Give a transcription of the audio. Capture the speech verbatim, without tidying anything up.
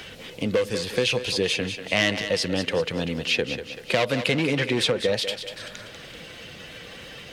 in both his official position and as a mentor to many midshipmen. Kelvin, can you introduce our guest?